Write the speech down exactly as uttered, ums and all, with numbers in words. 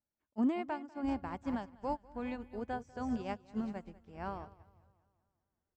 오늘 방송의 마지막 곡 볼륨 오더송 예약 주문 받을게요.